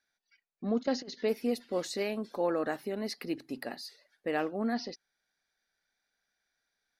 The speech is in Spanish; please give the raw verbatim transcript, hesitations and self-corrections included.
Muchas especies poseen coloraciones crípticas, pero algunas están